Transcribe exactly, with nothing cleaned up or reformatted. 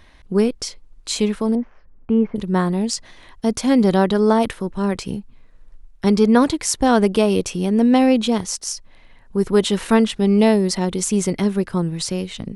Wit, cheerfulness, decent manners attended our delightful party, and did not expel the gaiety and the merry jests with which a Frenchman knows how to season every conversation.